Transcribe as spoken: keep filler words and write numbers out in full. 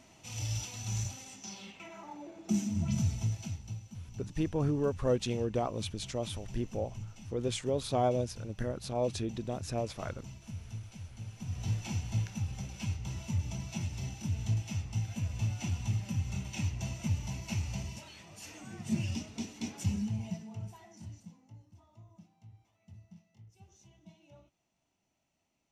But the people who were approaching were doubtless mistrustful people, for this real silence and apparent solitude did not satisfy them.